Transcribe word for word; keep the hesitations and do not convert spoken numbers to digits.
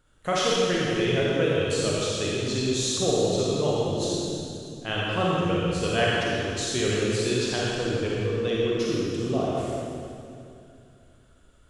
Cushing Pringley had rendered such things in scores of novels, and hundreds of actual experiences had told him that they were true to life.